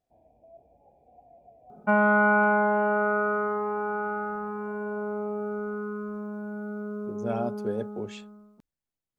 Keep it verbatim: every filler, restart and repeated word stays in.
Exato, é, poxa.